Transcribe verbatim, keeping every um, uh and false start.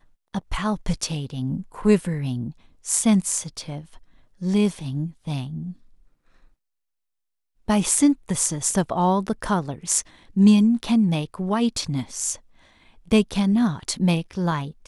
a palpitating, quivering, sensitive, living thing. By synthesis of all the colors, men can make whiteness. They cannot make light.